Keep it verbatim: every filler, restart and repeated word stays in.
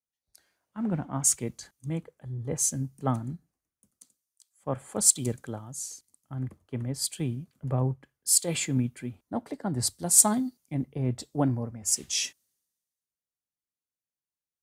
I'm going to ask it make a lesson plan for first year class on chemistry about stoichiometry. Now click on this plus sign and add one more message.